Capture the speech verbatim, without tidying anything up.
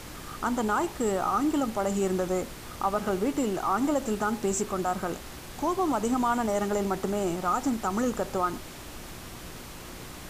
அந்த நாய்க்கு ஆங்கிலம் பழகி இருந்தது. அவர்கள் வீட்டில் ஆங்கிலத்தில் தான் பேசிக்கொண்டார்கள். கோபம் அதிகமான நேரங்களில் மட்டுமே ராஜன் தமிழில் கத்துவான்.